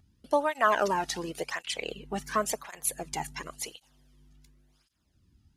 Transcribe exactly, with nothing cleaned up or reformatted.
People were not allowed to leave the country, with consequence of death penalty.